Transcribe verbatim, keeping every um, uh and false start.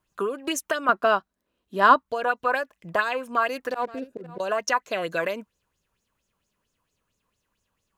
विकृत दिसता म्हाका ह्या परपरत डायव्ह मारीत रावपी फुटबॉलाच्या खेळगड्यांची